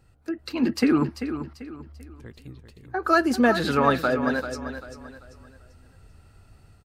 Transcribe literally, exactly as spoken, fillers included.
Thirteen to two. Two. Two. Thirteen to two. I'm glad these matches are only five minutes.